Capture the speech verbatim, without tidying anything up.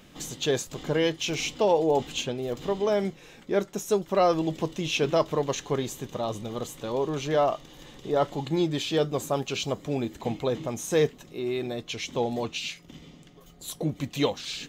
se često krećeš, to uopće nije problem, jer te se u pravilu potiče da probaš koristiti razne vrste oružja. I ako gnjidiš jedno, sam ćeš napuniti kompletan set i nećeš to moći skupiti još.